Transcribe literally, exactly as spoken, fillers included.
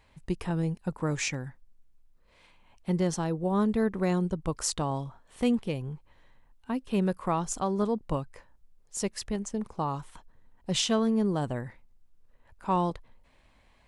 of becoming a grocer. And as I wandered round the bookstall, thinking, I came across a little book, sixpence in cloth, a shilling in leather, called